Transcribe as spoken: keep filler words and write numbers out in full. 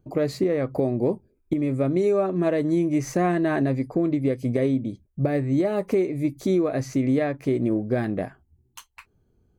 Demokrasia ya Kongo imevamiwa mara nyingi sana na vikundi vya kigaidi, baadhi yake vikiwa asili yake ni Uganda.